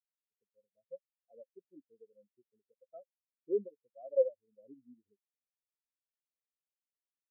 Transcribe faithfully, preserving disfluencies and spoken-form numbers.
போறதாக அவர் குற்றம் செய்தவர் என்று தீர்ப்பளிக்கப்பட்டார். சுதந்திரத்துக்கு ஆதரவாக இருந்த அறிவுஜீவிகள்